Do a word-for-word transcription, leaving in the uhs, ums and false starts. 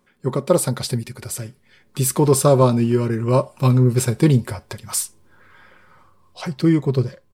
よかったら参加してみてください。Discord サーバーの ユーアールエル は番組ウェブサイトにリンク貼ってあります。はい、ということで、